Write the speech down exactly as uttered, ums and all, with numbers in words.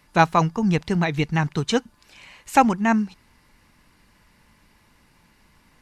và Phòng Công nghiệp Thương mại Việt Nam tổ chức. Sau một năm